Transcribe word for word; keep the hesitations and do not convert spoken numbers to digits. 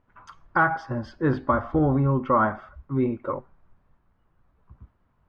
Access is by four-wheel drive vehicle.